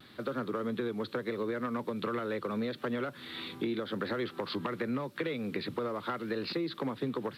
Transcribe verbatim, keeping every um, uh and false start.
Naturalmente demuestra que el gobierno no controla la economía española y los empresarios, por su parte, no creen que se pueda bajar del seis coma cinco por ciento